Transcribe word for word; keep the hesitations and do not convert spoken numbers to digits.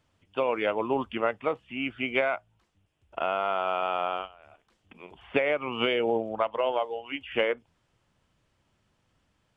vittoria con l'ultima in classifica, uh, serve una prova convincente